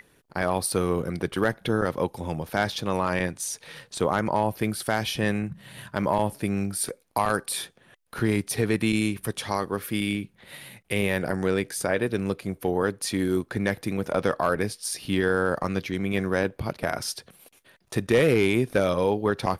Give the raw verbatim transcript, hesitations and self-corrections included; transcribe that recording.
I also am the director of Oklahoma Fashion Alliance. So I'm all things fashion. I'm all things art, creativity, photography. And I'm really excited and looking forward to connecting with other artists here on the Dreaming in Red podcast. Today, though, we're talking